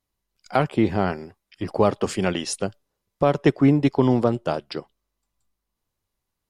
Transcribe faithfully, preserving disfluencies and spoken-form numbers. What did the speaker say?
Aki Han, il quarto finalista, parte quindi con un vantaggio.